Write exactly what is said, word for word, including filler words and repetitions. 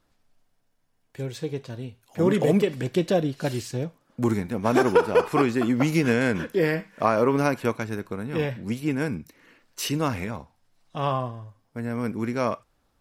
별 세 개짜리. 별이 몇 개, 몇 개짜리까지 있어요? 모르겠는데요. 만들어보자. 앞으로 이제 이 위기는 예. 아 여러분 하나 기억하셔야 될 거는요. 예. 위기는 진화해요. 아. 왜냐하면 우리가